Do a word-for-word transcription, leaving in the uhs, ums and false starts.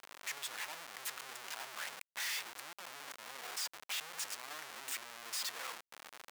Shows are having difficulty hammering. If you don't know the rules, chances are you're feeling this too.